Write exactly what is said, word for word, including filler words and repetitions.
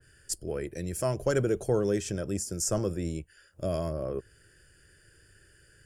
exploit. And you found quite a bit of correlation, at least in some of the uh,